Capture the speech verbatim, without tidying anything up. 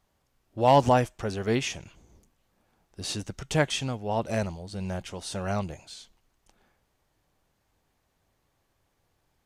Wildlife preservation. This is the protection of wild animals in natural surroundings.